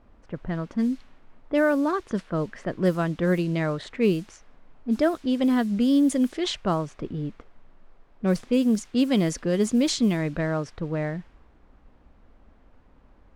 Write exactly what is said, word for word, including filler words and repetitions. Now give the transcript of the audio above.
Mister Pendleton. There are lots of folks that live on dirty, narrow streets and don't even have beans and fish balls to eat, nor things even as good as missionary barrels to wear.